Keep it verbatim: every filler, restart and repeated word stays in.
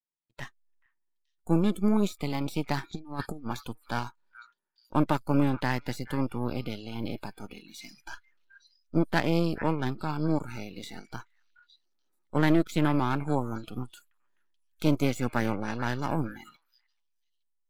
Kun nyt muistelen sitä, minua kummastuttaa. On pakko myöntää, että se tuntuu edelleen epätodelliselta. Mutta ei ollenkaan murheelliselta. Olen yksinomaan huollontunut. Kenties jopa jollain lailla onnellinen.